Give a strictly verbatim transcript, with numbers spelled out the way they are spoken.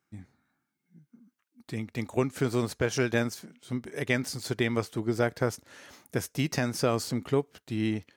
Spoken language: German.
den, den Grund für so ein Special Dance, zum, ergänzend zu dem, was du gesagt hast, dass die Tänzer aus dem Club, die